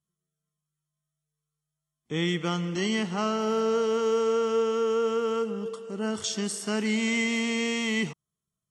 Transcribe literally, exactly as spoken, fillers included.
ای بنده حق رخش سری